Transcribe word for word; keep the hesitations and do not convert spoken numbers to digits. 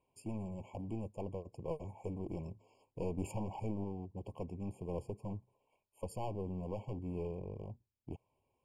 يعني حابين الطلبة تبقى حلو يعني آه، بيفهموا حلو ومتقدمين في دراستهم، فصعب إن الواحد ي-